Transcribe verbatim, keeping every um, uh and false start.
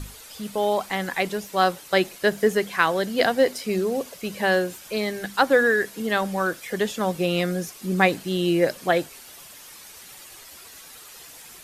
people, and I just love like the physicality of it too, because in other, you know, more traditional games, you might be like